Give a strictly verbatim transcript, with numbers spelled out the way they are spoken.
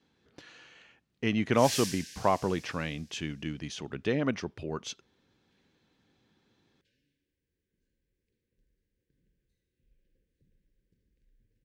And you can also be properly trained to do these sort of damage reports.